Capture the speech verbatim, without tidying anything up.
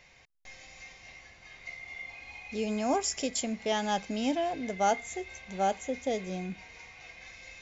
юниорский чемпионат мира двадцать двадцать один